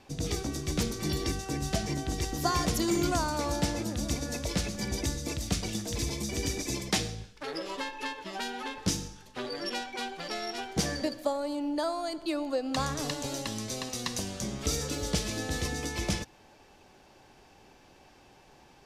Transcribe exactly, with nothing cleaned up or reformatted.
far too long. Before you know it, you'll be mine.